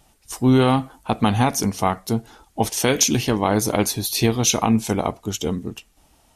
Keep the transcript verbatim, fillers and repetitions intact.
Früher hat man Herzinfarkte oft fälschlicherweise als hysterische Anfälle abgestempelt.